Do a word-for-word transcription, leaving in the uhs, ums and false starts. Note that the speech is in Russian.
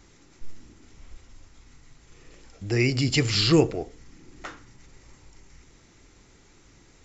да идите в жопу